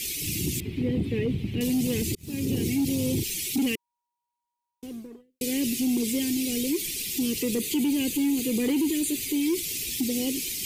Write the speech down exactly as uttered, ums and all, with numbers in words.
Yes guys, आज हम Jurassic park जा रहे हैं जो बहुत बढ़िया जगह है, बहुत मज़े आने वाले हैं। वहाँ पे बच्चे भी जाते हैं, वहाँ पे बड़े भी जा सकते हैं। बहुत